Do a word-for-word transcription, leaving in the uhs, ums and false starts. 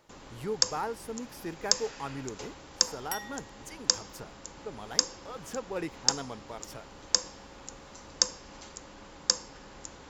यो बालसमिक सिरकाको अमिलोले सलादमा जिङ थप्छ र मलाई अझ बढी खान मन पर्छ।